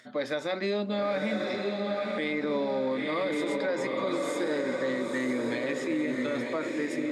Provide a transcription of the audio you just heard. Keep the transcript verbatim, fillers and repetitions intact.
Pues ha salido nueva gente, pero no, esos clásicos eh, de, de Diomedes y en todas partes.